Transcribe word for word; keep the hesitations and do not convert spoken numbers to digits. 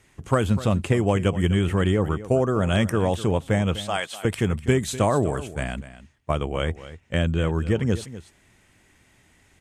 Presence on K Y W News Radio, reporter and anchor, also a fan of science fiction, a big Star Wars fan, by the way. And uh, we're getting us